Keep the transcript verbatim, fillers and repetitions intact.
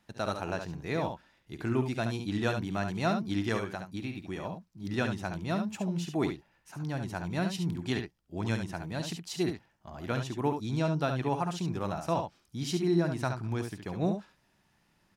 따라 달라지는데요. 이 근로기간이 일 년 미만이면 일 개월당 일 일이고요. 일 년 이상이면 총 십오 일, 삼 년 이상이면 십육 일, 오 년 이상이면 십칠 일, 어, 이런 식으로 이 년 단위로 하루씩 늘어나서 이십일 년 이상 근무했을 경우